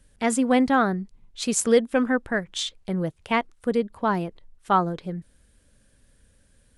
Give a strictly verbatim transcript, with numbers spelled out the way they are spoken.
As he went on, she slid from her perch and with cat-footed quiet followed him.